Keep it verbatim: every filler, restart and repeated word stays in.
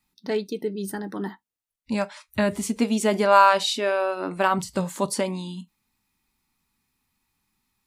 dají ti ty víza nebo ne. Jo, ty si ty víza děláš v rámci toho focení?